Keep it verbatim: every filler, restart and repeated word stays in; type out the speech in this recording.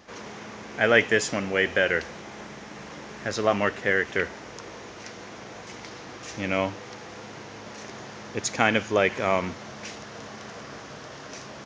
I like this one way better. Has a lot more character. You know, it's kind of like um,